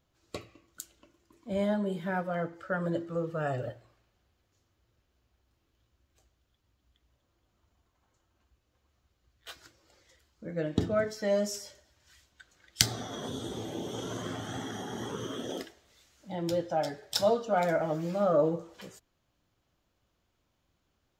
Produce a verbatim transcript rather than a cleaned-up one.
And we have our permanent blue violet. We're going to torch this. And with our blow dryer on low,